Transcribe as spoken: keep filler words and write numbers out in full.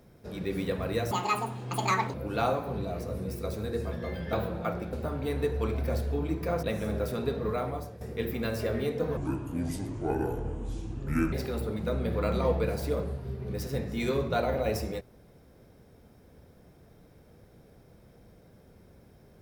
y de Villa María, vinculado con las administraciones departamentales, artículo también de políticas públicas, la implementación de programas, el financiamiento con recursos para bienes que nos permitan mejorar la operación. En ese sentido, dar agradecimiento